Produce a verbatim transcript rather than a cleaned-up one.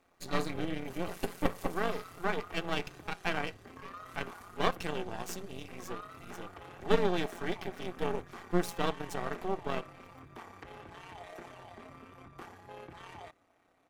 doesn't do any good. Right, right, and like, and I, I love Kelly Lawson. He, he's a, he's a literally a freak. If you go to Bruce Feldman's article, but